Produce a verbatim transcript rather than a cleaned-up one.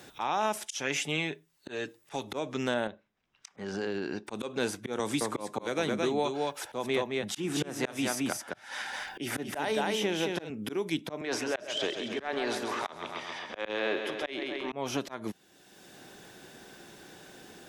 a wcześniej podobne Podobne zbiorowisko opowiadań było w tomie, w tomie Dziwne zjawiska. zjawiska. I wydaje, I wydaje mi się, że ten drugi tom jest lepszy i granie z duchami. E, tutaj może tak